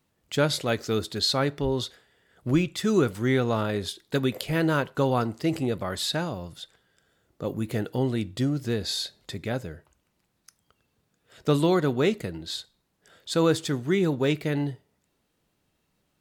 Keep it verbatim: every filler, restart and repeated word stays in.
Just like those disciples, we too have realized that we cannot go on thinking of ourselves, but we can only do this together. The Lord awakens so as to reawaken